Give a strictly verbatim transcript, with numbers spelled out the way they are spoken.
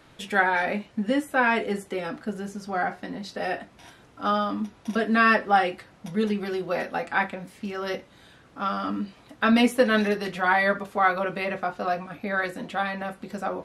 dry. This side is damp because this is where I finished at, um, but not like really really wet. Like I can feel it. Um, I may sit under the dryer before I go to bed if I feel like my hair isn't dry enough, because I will